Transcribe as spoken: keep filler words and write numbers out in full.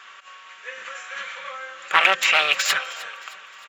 Полет Феникса.